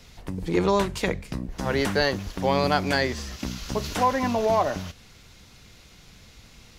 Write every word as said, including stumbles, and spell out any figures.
Give it a little kick. What do you think? It's boiling up nice. What's floating in the water?